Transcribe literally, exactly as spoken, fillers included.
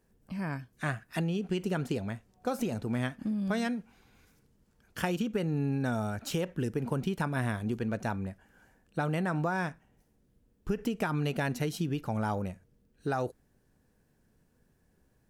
ค่ะอ่ะอันนี้พฤติกรรมเสี่ยงไหมก็เสี่ยงถูกไหมฮะเพราะฉะนั้นใครที่เป็นเชฟหรือเป็นคนที่ทำอาหารอยู่เป็นประจำเนี่ยเราแนะนำว่าพฤติกรรมในการใช้ชีวิตของเราเนี่ยเรา